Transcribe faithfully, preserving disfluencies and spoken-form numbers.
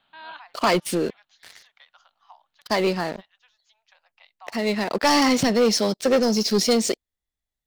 筷子，太厉害了，太厉害了！我刚才还想跟你说，这个东西出现是